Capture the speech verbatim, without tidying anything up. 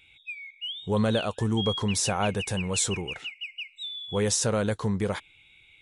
وملأ قلوبكم سعادة وسرور ويسر لكم برحمته